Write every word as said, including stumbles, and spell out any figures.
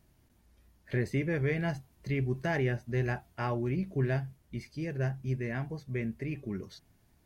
Recibe venas tributarias de la aurícula izquierda y de ambos ventrículos.